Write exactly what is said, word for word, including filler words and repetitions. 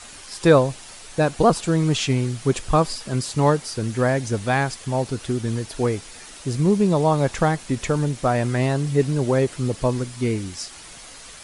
Still, that blustering machine, which puffs and snorts and drags a vast multitude in its wake, is moving along a track determined by a man hidden away from the public gaze.